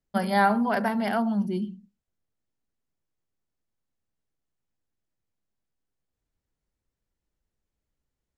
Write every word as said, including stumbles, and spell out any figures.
Ở nhà ông gọi ba mẹ ông làm gì?